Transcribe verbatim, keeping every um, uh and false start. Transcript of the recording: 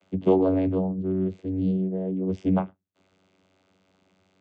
做过那种就是虚拟的游戏嘛。